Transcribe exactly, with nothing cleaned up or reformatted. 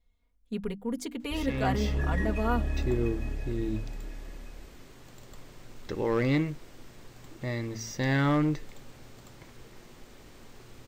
இப்படி குடிச்சுக்கிட்டே இருக்காரு ஆண்டவா. To the DeLorean and the sound